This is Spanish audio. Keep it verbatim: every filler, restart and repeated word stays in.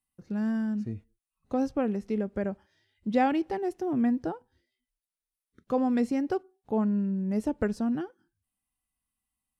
Sí. Cosas por el estilo, pero ya ahorita en este momento, como me siento con esa persona,